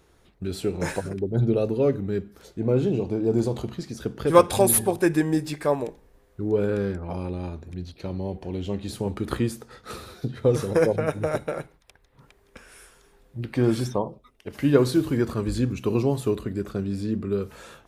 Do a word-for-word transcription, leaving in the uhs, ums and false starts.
bien sûr, euh, pas dans le domaine de la drogue, mais imagine, genre, il y a des entreprises qui seraient Tu prêtes vas à prendre. transporter des médicaments. Ouais, voilà, des médicaments pour les gens qui sont un peu tristes. Tu vois, ça va faire du bien. Donc, euh, j'ai ça. Et puis, il y a aussi le truc d'être invisible. Je te rejoins sur le truc d'être invisible.